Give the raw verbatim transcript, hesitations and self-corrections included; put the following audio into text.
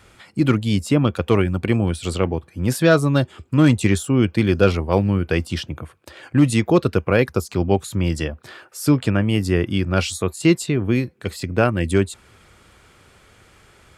и другие темы, которые напрямую с разработкой не связаны, но интересуют или даже волнуют айтишников. «Люди и код» — это проект от Skillbox Media. Ссылки на медиа и наши соцсети вы, как всегда, найдете